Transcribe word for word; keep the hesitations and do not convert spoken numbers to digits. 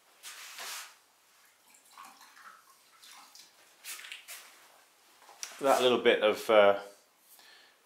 that little bit of uh,